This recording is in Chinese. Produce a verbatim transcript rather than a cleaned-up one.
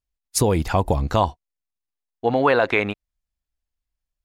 做一条广告。我们为了给您